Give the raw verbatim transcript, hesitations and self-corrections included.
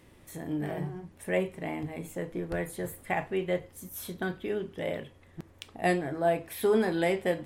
And uh, mm-hmm. freight train. He said he was just happy that it's not you there. And like sooner or later